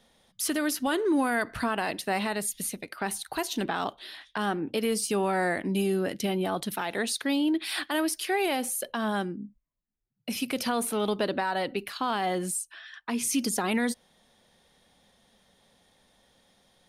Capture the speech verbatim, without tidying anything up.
So there was one more product that I had a specific quest- question about. Um, it is your new Danielle divider screen. And I was curious um, if you could tell us a little bit about it, because I see designers